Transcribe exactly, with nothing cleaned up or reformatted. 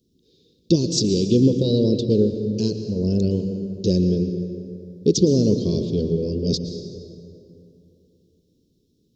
.ca. Give them a follow on Twitter, at Milano Denman. It's Milano Coffee, everyone. West